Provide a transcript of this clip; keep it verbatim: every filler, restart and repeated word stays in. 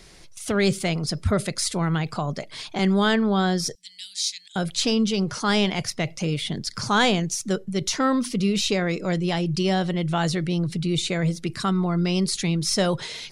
three things, a perfect storm, I called it. And one was the notion of changing client expectations. Clients, the, the term fiduciary or the idea of an advisor being a fiduciary has become more mainstream. So